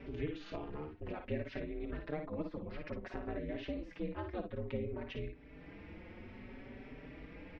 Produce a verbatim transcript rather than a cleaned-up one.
Wilsona. Dla pierwszej metra głosu życzył Ksawery Jasiński, a dla drugiej Maciej